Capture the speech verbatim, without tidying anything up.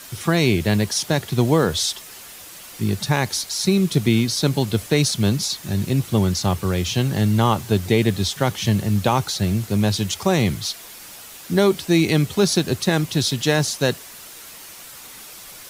afraid and expect the worst. The attacks seem to be simple defacements, an influence operation, and not the data destruction and doxing the message claims. Note the implicit attempt to suggest that